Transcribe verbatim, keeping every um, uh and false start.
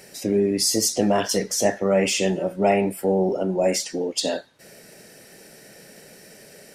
through systematic separation of rainfall and wastewater.